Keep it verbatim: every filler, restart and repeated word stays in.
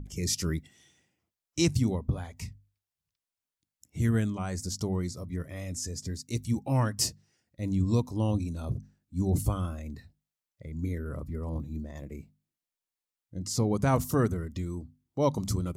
history. If you are Black, herein lies the stories of your ancestors. If you aren't, and you look long enough, you will find a mirror of your own humanity. And so without further ado, welcome to another